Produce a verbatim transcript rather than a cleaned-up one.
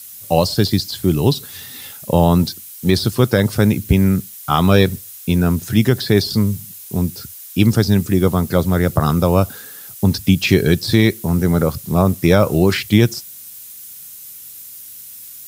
außer es ist zu viel los. Und mir ist sofort eingefallen, ich bin einmal in einem Flieger gesessen und ebenfalls in dem Flieger waren Klaus-Maria Brandauer und D J Ötzi und ich habe mir gedacht, wenn der anstürzt,